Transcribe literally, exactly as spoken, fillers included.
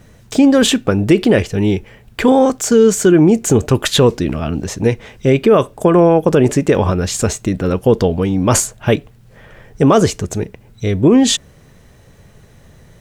Kindle 出版できない人に共通するみっつの特徴というのがあるんですよね。えー、今日はこのことについてお話しさせていただこうと思います。はい。まず一つ目、えー、文章